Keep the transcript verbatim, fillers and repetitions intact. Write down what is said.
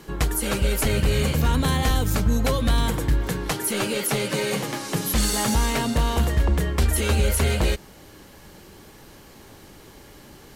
Take it, take it. Fama la vugoma. Take it, take it. Fila mayamba. Take it, take it.